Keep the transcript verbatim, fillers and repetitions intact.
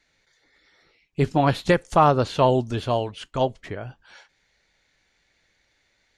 If my stepfather sold this old sculpture